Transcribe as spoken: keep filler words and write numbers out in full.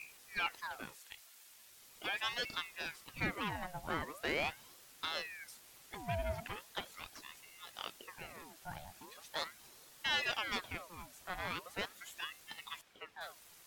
locality. There's only context to carry on in the world there, and if it is a kind of something like that, you will play it just then. Now that I'm not here, but I was interested in the question of